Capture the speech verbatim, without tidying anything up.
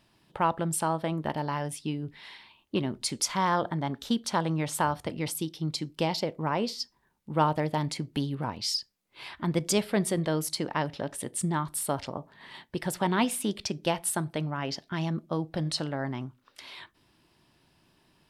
problem solving that allows you, you know, to tell and then keep telling yourself that you're seeking to get it right rather than to be right. And the difference in those two outlooks, it's not subtle, because when I seek to get something right, I am open to learning.